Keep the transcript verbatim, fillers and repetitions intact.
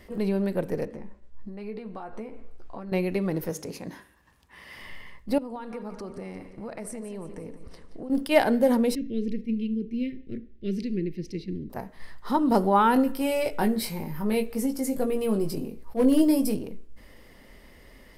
अपने जीवन में करते रहते हैं, नेगेटिव बातें और नेगेटिव मैनिफेस्टेशन। जो भगवान के भक्त होते हैं वो ऐसे नहीं होते, उनके अंदर हमेशा पॉजिटिव थिंकिंग होती है और पॉजिटिव मैनिफेस्टेशन होता है। हम भगवान के अंश हैं, हमें किसी चीज़ की कमी नहीं होनी चाहिए, होनी ही नहीं चाहिए।